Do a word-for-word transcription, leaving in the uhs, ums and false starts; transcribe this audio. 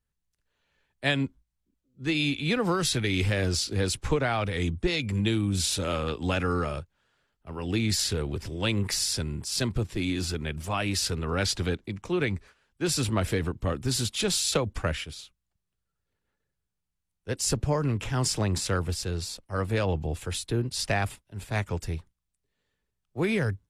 And the university has has put out a big news uh, letter, uh, a release uh, with links and sympathies and advice and the rest of it, including, this is my favorite part, this is just so precious, that support and counseling services are available for students, staff, and faculty. We are